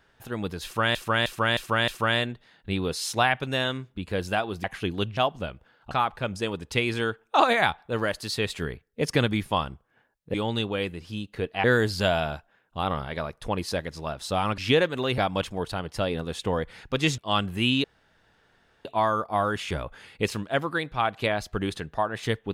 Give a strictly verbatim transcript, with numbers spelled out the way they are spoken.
bathroom with his friend, friend, friend, friend, friend, and he was slapping them because that was actually legit help them. A cop comes in with a taser. Oh yeah, the rest is history. It's gonna be fun. The only way that he could. There's uh, I don't know. I got like twenty seconds left, so I don't legitimately have much more time to tell you another story. But just on the R R show, it's from Evergreen Podcast, produced in partnership with